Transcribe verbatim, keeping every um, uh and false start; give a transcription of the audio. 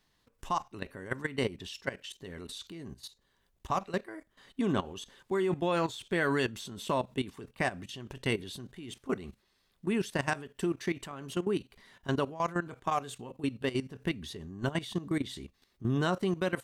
pot liquor every day to stretch their skins. Pot liquor? You knows, where you boil spare ribs and salt beef with cabbage and potatoes and peas pudding. We used to have it two, three times a week, and the water in the pot is what we'd bathe the pigs in, nice and greasy. Nothing better